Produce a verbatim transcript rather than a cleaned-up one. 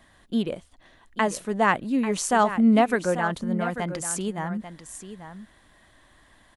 Edith, as for that, you yourself never go down to the North End to see them.